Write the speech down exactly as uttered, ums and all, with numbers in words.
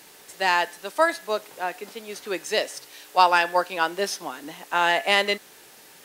that the first book uh, continues to exist while I'm working on this one. Uh, and in